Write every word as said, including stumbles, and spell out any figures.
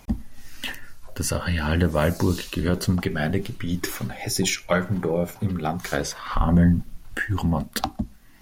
Das Areal der Wallburg gehört zum Gemeindegebiet von Hessisch Alfendorf im Landkreis Hameln-Pyrmont.